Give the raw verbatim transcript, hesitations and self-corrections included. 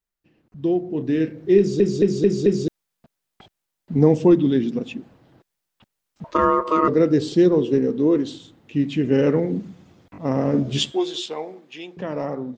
do poder executivo, não foi do legislativo. Quero agradecer aos vereadores que tiveram a disposição de encarar o